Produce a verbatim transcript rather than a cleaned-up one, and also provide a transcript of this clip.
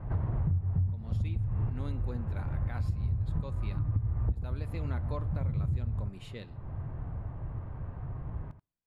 Como Sid no encuentra a Cassie en Escocia, establece una corta relación con Michelle.